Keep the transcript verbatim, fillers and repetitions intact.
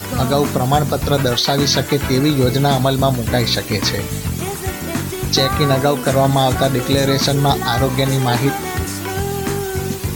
અગાઉ પ્રમાણપત્ર દર્શાવી શકે તેવી યોજના અમલમાં મુકાઈ શકે છે. ચેક ઇન અગાઉ કરવામાં આવતા ડિક્લેરેશનમાં આરોગ્યની માહિતી